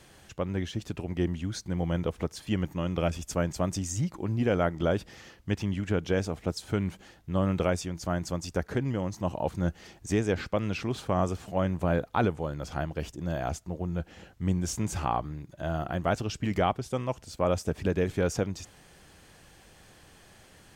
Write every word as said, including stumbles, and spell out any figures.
Spannende Geschichte drum geben. Houston im Moment auf Platz vier mit neununddreißig zweiundzwanzig. Sieg und Niederlagen gleich mit den Utah Jazz auf Platz fünf, neununddreißig und zweiundzwanzig. Da können wir uns noch auf eine sehr, sehr spannende Schlussphase freuen, weil alle wollen das Heimrecht in der ersten Runde mindestens haben. Äh, ein weiteres Spiel gab es dann noch. Das war das der Philadelphia seventy-sixers